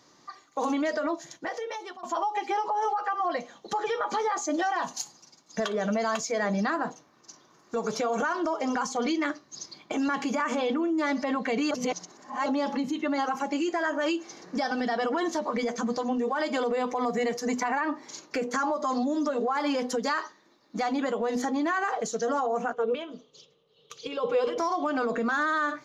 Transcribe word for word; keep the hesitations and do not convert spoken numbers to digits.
Cojo mi metro, ¿no? Metro y medio, por favor, que quiero coger un guacamole. Un poquillo más para allá, señora. Pero ya no me da ansiedad ni nada. Lo que estoy ahorrando en gasolina, en maquillaje, en uñas, en peluquería. A mí al principio me daba fatiguita la raíz, ya no me da vergüenza porque ya estamos todo el mundo iguales. Yo lo veo por los directos de Instagram, que estamos todo el mundo iguales y esto ya, ya ni vergüenza ni nada. Eso te lo ahorra también. Y lo peor de todo, bueno, lo que más